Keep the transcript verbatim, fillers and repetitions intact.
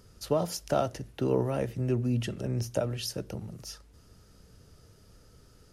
Slavs started to arrive in the region and establish settlements.